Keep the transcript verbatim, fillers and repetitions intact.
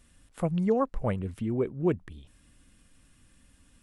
From your point of view, it would be.